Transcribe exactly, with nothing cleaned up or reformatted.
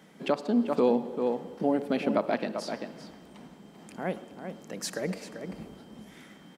Justin, Justin for, for more information more about backends. Back All right, all right. Thanks, Greg. Thanks, Greg.